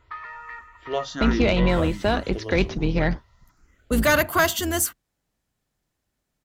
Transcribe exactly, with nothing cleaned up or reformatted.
Thank you, Amy and Lisa. It's great to be here. We've got a question this